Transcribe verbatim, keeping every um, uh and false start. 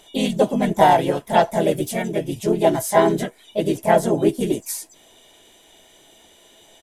Il documentario tratta le vicende di Julian Assange ed il caso Wikileaks.